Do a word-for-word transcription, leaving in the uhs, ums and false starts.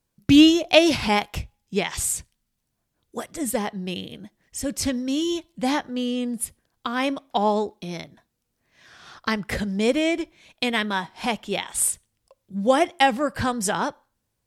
Be a heck yes. What does that mean? So to me, that means I'm all in. I'm committed and I'm a heck yes. Whatever comes up,